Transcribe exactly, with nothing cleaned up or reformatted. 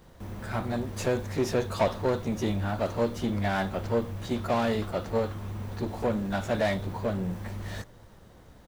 ครับงั้นเชิดคือเชิดขอโทษจริงๆครับขอโทษทีมงานขอโทษพี่ก้อยขอโทษทุกคนนักแสดงทุกคน